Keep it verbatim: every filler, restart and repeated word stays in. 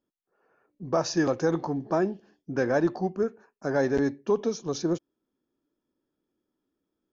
Va ser l'etern company de Gary Cooper a gairebé totes les seves pel·lícules.